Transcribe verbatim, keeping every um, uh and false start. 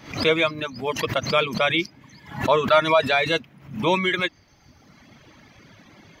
तो भी हमने बोट को तत्काल उतारी और उतारने के बाद जायज़ा दो मिनट में